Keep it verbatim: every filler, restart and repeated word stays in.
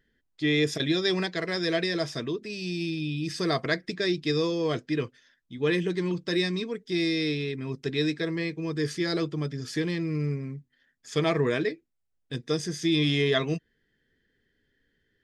que salió de una carrera del área de la salud y hizo la práctica y quedó al tiro. Igual es lo que me gustaría a mí porque me gustaría dedicarme, como te decía, a la automatización en zonas rurales. Entonces, si algún